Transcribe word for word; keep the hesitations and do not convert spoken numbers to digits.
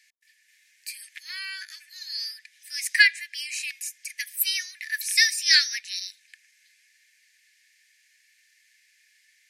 to Law Award for his contributions to the field of sociology.